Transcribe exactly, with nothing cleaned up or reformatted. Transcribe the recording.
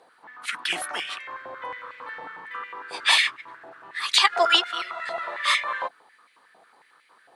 Forgive me. I can't believe you.